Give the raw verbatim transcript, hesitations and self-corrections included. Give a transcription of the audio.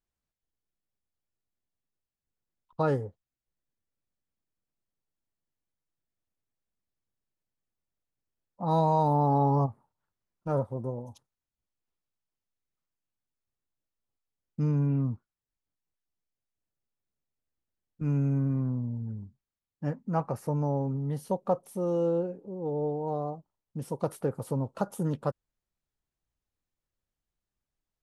はい。ああ、なるほど。うん、うん。え、なんかその、味噌カツを、味噌カツというか、そのカツにか